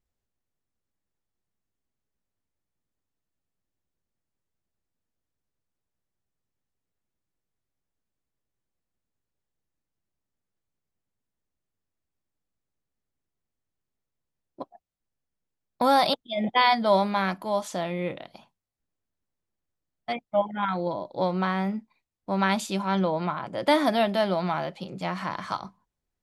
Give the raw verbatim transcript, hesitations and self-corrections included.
我有一年在罗马过生日、欸，在罗马我我蛮我蛮喜欢罗马的，但很多人对罗马的评价还好。